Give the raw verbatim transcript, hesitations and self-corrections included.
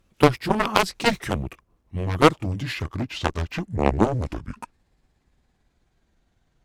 تۄہہِ چھُو نہٕ از کینٛہہ کھیوٚمُت مگر تُہنٛدِ شکلٕچ سطح چھِ معاملو مُطٲبق۔